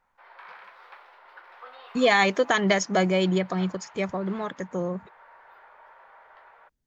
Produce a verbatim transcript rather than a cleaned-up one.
Iya, itu tanda sebagai dia pengikut setia Voldemort itu.